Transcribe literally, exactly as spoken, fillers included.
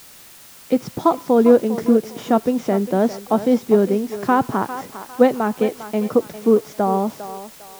Its portfolio includes shopping centres, office buildings, car parks, wet markets and cooked food stalls.